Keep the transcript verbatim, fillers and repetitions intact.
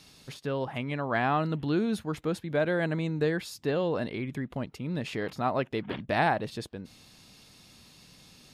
are still hanging around. The Blues were supposed to be better, and I mean, they're still an eighty-three point team this year. It's not like they've been bad. It's just been